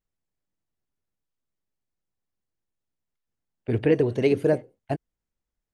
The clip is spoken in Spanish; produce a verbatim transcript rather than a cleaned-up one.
Pero espera, ¿te gustaría que fuera tan